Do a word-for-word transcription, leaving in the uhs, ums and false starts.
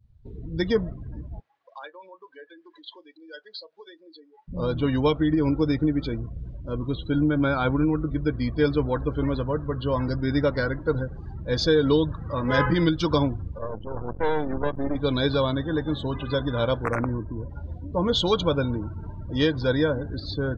देखिए, I don't want to get into किसको देखनी चाहिए, आई थिंक सबको देखनी चाहिए, uh, जो युवा पीढ़ी है उनको देखनी भी चाहिए, बिकॉज uh, फिल्म में मैं I wouldn't want to give the details of what the film is about, but जो अंगद बेदी का कैरेक्टर है, ऐसे लोग uh, मैं भी मिल चुका हूँ uh, जो होते हैं युवा पीढ़ी जो नए जमाने के, लेकिन सोच विचार की धारा पुरानी होती है, तो हमें सोच बदलनी है, ये एक जरिया है, इससे